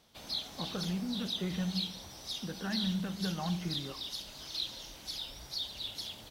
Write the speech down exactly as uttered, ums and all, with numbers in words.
After leaving the station, the train enters the launch area.